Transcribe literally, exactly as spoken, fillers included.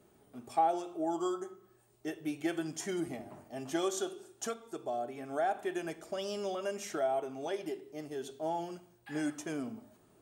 And Pilate ordered it be given to him. And Joseph took the body and wrapped it in a clean linen shroud and laid it in his own new tomb,